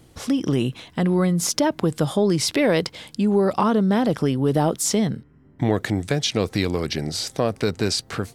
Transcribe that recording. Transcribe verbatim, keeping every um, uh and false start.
completely and were in step with the Holy Spirit, you were automatically without sin. More conventional theologians thought that this perfection